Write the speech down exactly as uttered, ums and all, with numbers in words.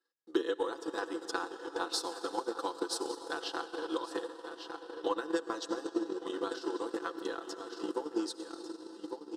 به عبارت دقیق‌تر در ساختمان کاخ سرخ در شهر لاهه مانند مجمع عمومی و شورای امنیت دیوان نیز